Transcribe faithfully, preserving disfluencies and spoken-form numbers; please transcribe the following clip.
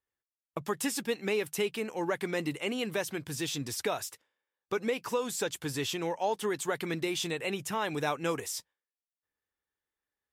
A participant may have taken or recommended any investment position discussed, but may close such position or alter its recommendation at any time without notice.